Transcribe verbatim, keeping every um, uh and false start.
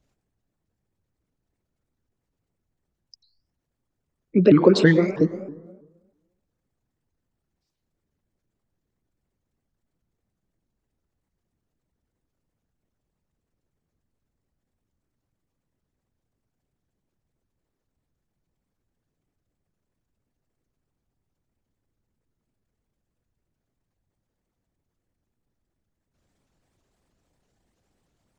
बिल्कुल सही बात है।